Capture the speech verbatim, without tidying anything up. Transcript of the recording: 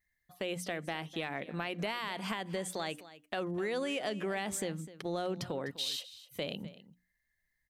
faced our backyard. My dad had this like a really aggressive blowtorch thing.